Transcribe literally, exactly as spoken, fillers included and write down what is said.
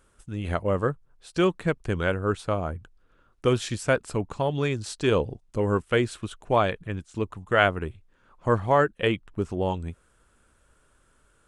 He, however, still kept him at her side, though she sat so calmly and still, though her face was quiet in its look of gravity. Her heart ached with longing.